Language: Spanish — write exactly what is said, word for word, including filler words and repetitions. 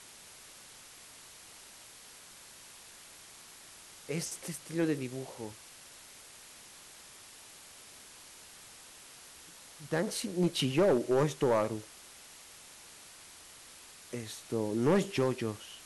Este estilo de dibujo. Danshi Nichijou o es Toaru. Esto no es JoJo's.